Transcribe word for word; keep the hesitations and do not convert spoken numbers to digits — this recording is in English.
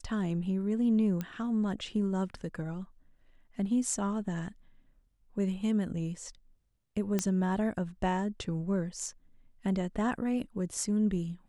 time he really knew how much he loved the girl, and he saw that, with him at least, it was a matter of bad to worse, and at that rate would soon be